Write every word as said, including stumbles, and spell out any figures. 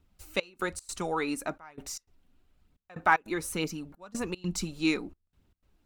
favorite stories about about your city. What does it mean to you?